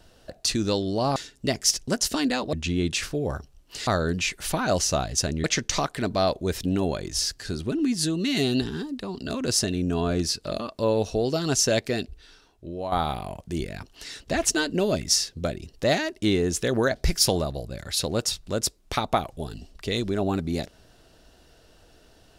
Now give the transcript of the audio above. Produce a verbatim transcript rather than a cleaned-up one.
to the log. Next, let's find out what G H four. Large file size on your, what you're talking about with noise. Because when we zoom in, I don't notice any noise. Uh-oh, hold on a second. Wow, yeah, that's not noise, buddy. That is there. We're at pixel level there. So let's let's pop out one. Okay, we don't want to be at